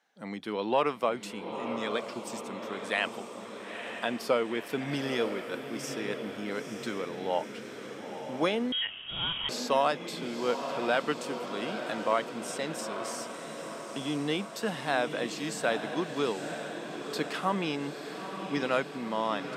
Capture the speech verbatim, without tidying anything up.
and we do a lot of voting in the electoral system, for example. And so we're familiar with it. We see it and hear it and do it a lot. When we decide to work collaboratively and by consensus, you need to have, as you say, the goodwill to come in with an open mind.